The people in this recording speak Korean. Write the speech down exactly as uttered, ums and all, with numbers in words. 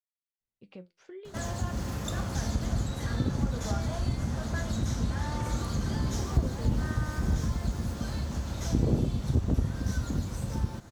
이렇게 풀리고.